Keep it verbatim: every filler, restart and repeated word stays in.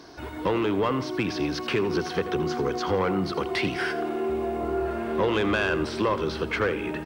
Only one species kills its victims for its horns or teeth. Only man slaughters for trade.